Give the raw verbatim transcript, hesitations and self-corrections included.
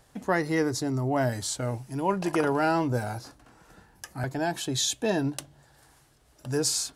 right here that's in the way. So in order to get around that, I can actually spin this